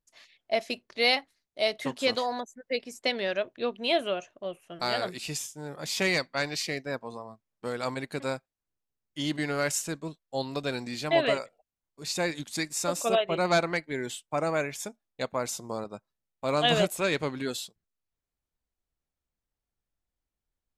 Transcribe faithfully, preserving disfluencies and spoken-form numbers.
e, fikri e, Çok Türkiye'de zor. olmasını pek istemiyorum. Yok, niye zor olsun Aa, canım? ikisini şey yap. Bence şeyde yap o zaman. Böyle Amerika'da iyi bir üniversite bul. Onda dene diyeceğim. O Evet, da işte yüksek çok lisansta kolay değil. para vermek veriyorsun. Para verirsin. Yaparsın bu arada. Paran Evet. varsa yapabiliyorsun.